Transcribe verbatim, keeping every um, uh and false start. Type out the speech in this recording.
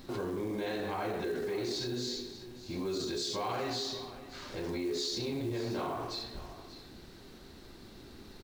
from whom men hide their faces, he was despised, and we esteemed him not.